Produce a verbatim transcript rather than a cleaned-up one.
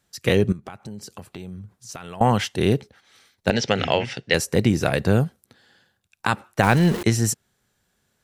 des gelben Buttons auf dem Salon steht, dann ist man mhm. auf der Steady-Seite. Ab dann ist es